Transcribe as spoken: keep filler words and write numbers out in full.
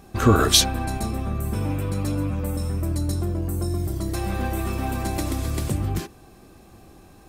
Curves.